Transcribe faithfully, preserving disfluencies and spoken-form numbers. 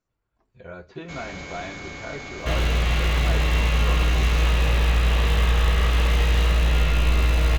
There are two main claims that characterize